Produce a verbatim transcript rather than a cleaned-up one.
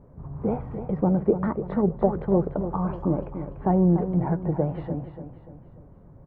This is one of the actual bottles of arsenic found in her possession.